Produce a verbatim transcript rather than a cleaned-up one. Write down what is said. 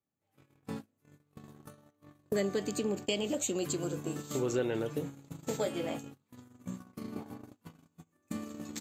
गणपतीची मूर्ती आणि लक्ष्मीची मूर्ती. वजन आहे ना ते? खूप वजन आहे.